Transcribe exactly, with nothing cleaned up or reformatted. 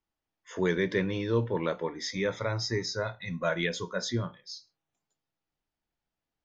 Fue detenido por la policía francesa en varias ocasiones.